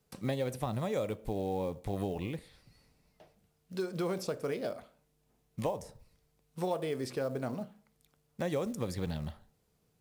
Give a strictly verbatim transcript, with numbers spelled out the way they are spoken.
Men jag vet inte fan hur man gör det på, på volley. Du, du har inte sagt vad det är. Vad? Vad det är vi ska benämna. Nej, jag vet inte vad vi ska benämna.